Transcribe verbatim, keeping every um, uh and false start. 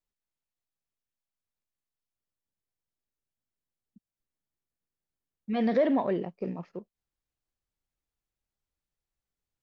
من غير ما اقول لك المفروض.